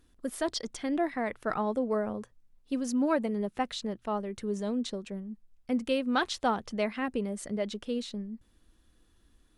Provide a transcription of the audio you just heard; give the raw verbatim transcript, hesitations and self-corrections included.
With such a tender heart for all the world, he was more than an affectionate father to his own children, and gave much thought to their happiness and education.